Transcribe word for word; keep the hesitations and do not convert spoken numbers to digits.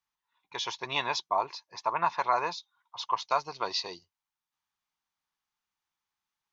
que sostenien els pals estaven aferrades als costats del vaixell.